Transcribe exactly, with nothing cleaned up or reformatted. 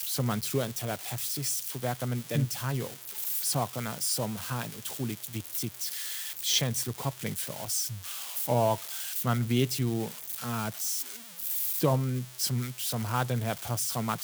som man tror en terapeutisk påverkan, men den tar ju sakerna som har en otroligt viktig känslokoppling för oss. Mm. Och man vet ju att de som, som har den här posttraumatiska